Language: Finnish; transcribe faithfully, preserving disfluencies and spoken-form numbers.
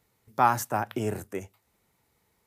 päästää irti